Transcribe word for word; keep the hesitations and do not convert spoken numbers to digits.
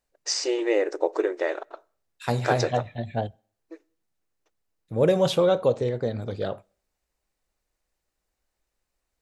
C メールとか送るみたいなはいはいはい感じだった。はいはい。俺も小学校低学年の時は